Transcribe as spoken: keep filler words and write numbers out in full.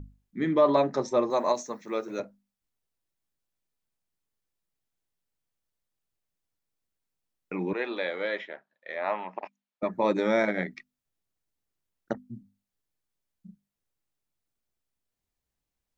مين بقى اللي انقذ سرطان اصلا في الوقت ده؟ الغوريلا يا باشا. يا عم فحص فوق دماغك.